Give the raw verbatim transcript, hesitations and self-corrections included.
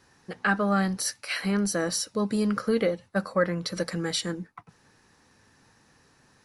Abilene, Kansas will be included, according to the commission.